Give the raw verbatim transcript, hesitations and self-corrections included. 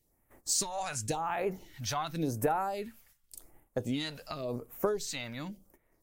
Saul has died. Jonathan has died. At the end of First Samuel,